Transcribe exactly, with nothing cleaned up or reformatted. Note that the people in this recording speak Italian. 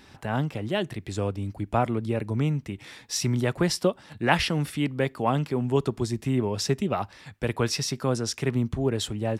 anche agli altri episodi in cui parlo di argomenti simili a questo, lascia un feedback o anche un voto positivo se ti va. Per qualsiasi cosa scrivi pure sugli altri